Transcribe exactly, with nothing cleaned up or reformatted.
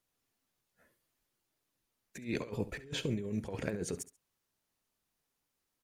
Die Europäische Union braucht eine soziale